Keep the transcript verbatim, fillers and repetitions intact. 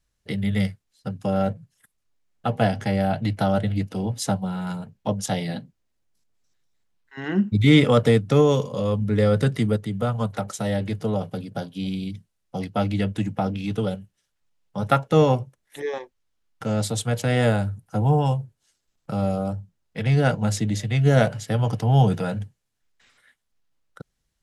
ini nih sempet apa ya kayak ditawarin gitu sama om saya. Hmm? Jadi waktu itu eh, beliau itu tiba-tiba ngontak saya gitu loh pagi-pagi, pagi-pagi jam tujuh pagi gitu kan. Ngontak tuh Iya. ke sosmed saya. Kamu eh, ini nggak masih di sini nggak? Saya mau ketemu gitu kan.